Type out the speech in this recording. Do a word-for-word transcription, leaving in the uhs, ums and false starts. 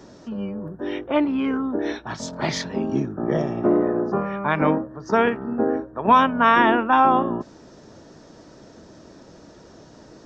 You and you, especially you, yes. I know for certain the one I love.